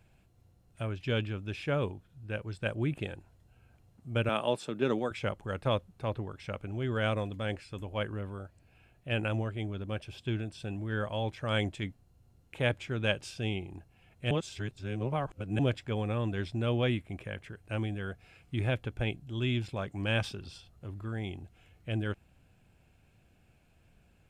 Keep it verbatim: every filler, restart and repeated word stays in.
I was judge of the show that was that weekend. But I also did a workshop where I taught, taught the workshop, and we were out on the banks of the White River, and I'm working with a bunch of students, and we're all trying to capture that scene. And but not much going on. There's no way you can capture it. I mean, there you have to paint leaves like masses of green, and they're